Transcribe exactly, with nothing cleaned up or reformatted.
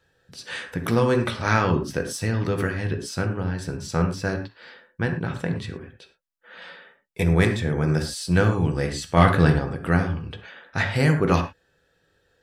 The glowing clouds that sailed overhead at sunrise and sunset meant nothing to it. In winter, when the snow lay sparkling on the ground, a hare would often